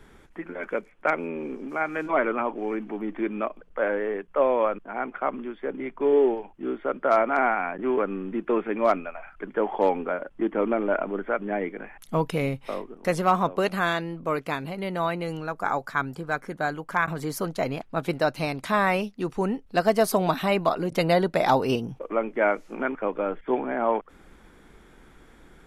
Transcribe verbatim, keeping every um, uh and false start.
ที่แรกก็ตั้งร้านน้อยๆแล้วเฮาก็บ่มีบ่มีทุนเนาะไปต่ออาหารค่ำอยู่เซนอีโกอยู่ซันตานาอยู่อันดิโตไซงอนน่ะนะเป็นเจ้าของก็อยู่แถวนั้นแหละบริษัทใหญ่ก็ได้โอเคก็สิว่าเฮาเปิดร้านบริการให้น้อยๆนึงแล้วก็เอาคำที่ว่าคิดว่าลูกค้าเฮาสิสนใจเนี่ยมาเป็นตัวแทนขายอยู่พุ้นแล้วก็จะส่งมาให้บ่หรือจังได๋หรือไปเอาเองหลังจากนั้นเขาก็ส่งให้เฮา